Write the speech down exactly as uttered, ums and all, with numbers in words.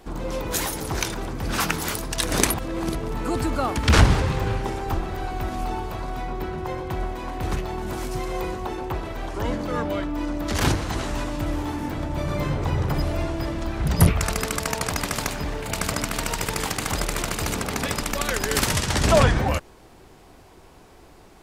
Good to go. Throw thermite.